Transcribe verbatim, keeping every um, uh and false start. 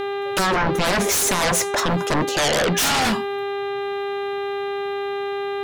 and a life-size pumpkin carriage.